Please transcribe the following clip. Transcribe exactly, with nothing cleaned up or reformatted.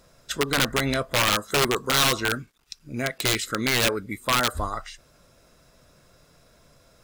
So we're going to bring up our favorite browser. In that case, for me, that would be Firefox.